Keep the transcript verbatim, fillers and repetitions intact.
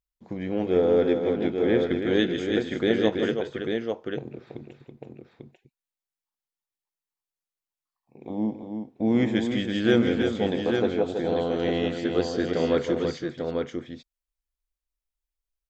Coupe du Monde euh, à l'époque de Pelé, parce que Pelé, je sais pas si tu connais le joueur Pelé, je sais pas si tu connais le joueur Pelé. De foot, de foot, de foot. Ou- Oui, c'est ce qu'il se disait, mais bon, ça, on n'est pas très sûr, parce que euh, il- je sais pas si c'était en match officiel, c'était en match officiel.